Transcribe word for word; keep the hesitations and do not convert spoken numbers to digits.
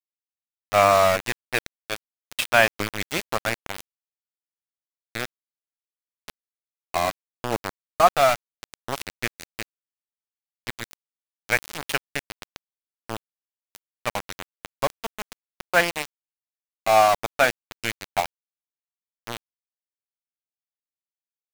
А, если начинает боевые действия, она их а, ну, надо вот, а, поставить